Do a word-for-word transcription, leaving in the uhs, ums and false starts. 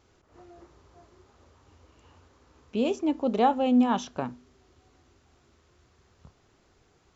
песня кудрявая няшка